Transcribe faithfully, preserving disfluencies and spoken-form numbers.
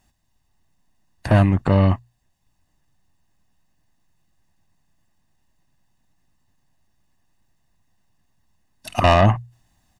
فاهمك اه. اه